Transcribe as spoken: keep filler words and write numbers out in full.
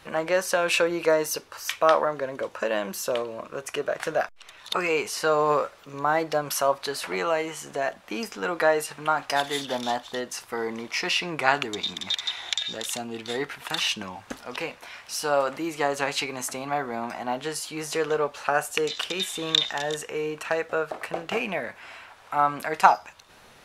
And I guess I'll show you guys the spot where I'm gonna go put him, so let's get back to that. Okay, so my dumb self just realized that these little guys have not gathered the methods for nutrition gathering. That sounded very professional. Okay, so these guys are actually gonna stay in my room, and I just used their little plastic casing as a type of container, um, or top.